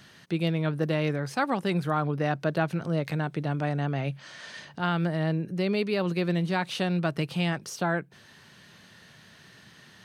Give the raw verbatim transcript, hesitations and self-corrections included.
beginning of the day. There are several things wrong with that, but definitely it cannot be done by an M A. Um, and they may be able to give an injection, but they can't start